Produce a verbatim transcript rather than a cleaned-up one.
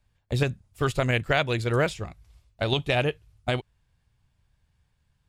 I said, first time I had crab legs at a restaurant. I looked at it. I